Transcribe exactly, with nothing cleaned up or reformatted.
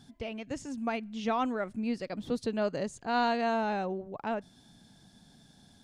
Dang it, this is my genre of music. I'm supposed to know this. Uh, uh, uh